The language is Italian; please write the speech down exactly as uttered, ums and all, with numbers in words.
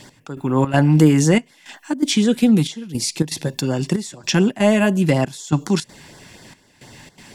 poi quello olandese, ha deciso che invece il rischio rispetto ad altri social era diverso, pur